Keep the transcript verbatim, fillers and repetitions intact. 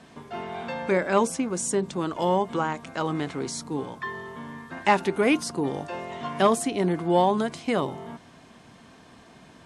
where Elsie was sent to an all-black elementary school. After grade school, Elsie entered Walnut Hill,